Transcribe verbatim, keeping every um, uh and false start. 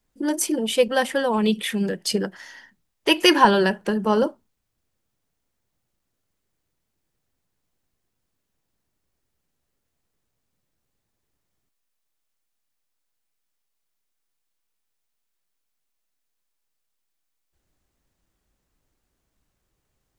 গুলো ছিল সেগুলো আসলে অনেক সুন্দর ছিল, দেখতে ভালো লাগতো, বলো।